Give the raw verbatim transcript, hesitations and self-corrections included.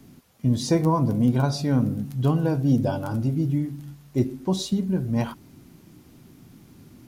Une seconde migration dans la vie d'un individu est possible mais rare.